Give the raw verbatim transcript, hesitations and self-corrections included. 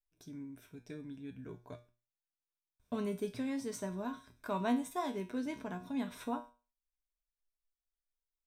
qui flottait au milieu de l'eau, quoi. On était curieuse de savoir, quand Vanessa avait posé pour la première fois,